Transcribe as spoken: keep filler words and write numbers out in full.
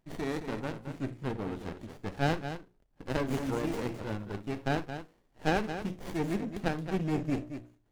bir şeye kadar hükmet olacak. İşte her her bir ekrandaki her her pikselin kendi ledi.